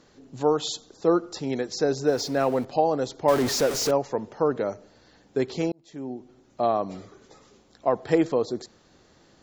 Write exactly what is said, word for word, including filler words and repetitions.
verse thirteen, it says this, "Now when Paul and his party set sail from Perga, they came to um, Arpaphos,